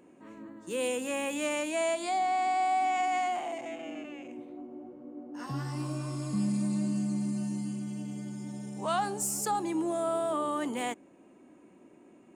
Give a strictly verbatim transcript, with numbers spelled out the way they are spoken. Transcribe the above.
Yeah, yeah, yeah, yeah, yeah. I want some more.